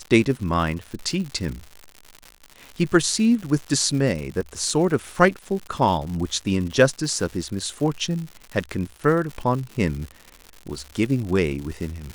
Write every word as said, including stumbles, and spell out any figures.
state of mind fatigued him. He perceived with dismay that the sort of frightful calm which the injustice of his misfortune had conferred upon him was giving way within him.